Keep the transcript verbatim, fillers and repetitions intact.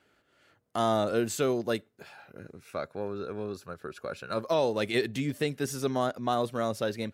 Uh, so like, fuck, what was what was my first question? Of oh, like, do you think this is a Miles Morales sized game?